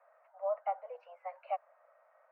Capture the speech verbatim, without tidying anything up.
What abilities and cap-